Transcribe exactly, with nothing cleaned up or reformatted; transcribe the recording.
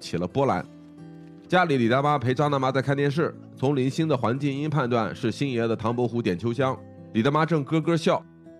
起了波澜。家里李大妈陪张大妈在看电视，从林星的环境音判断是星爷的唐伯虎点秋香。李大妈正咯咯笑，